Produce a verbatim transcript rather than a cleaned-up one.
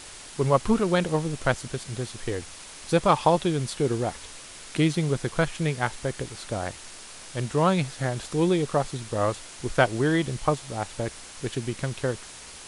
When Wapooda went over the precipice and disappeared, Zeppa halted and stood erect, gazing with a questioning aspect at the sky, and drawing his hand slowly across his brows with that wearied and puzzled aspect which had become characteristic.